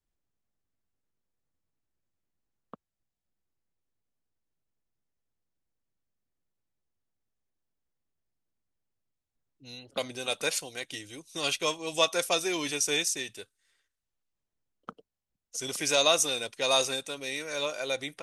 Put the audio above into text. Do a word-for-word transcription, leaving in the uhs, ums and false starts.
Hum, tá me dando até fome aqui, viu? Acho que eu, eu vou até fazer hoje essa receita. Se não fizer a lasanha, né? Porque a lasanha também, ela, ela é bem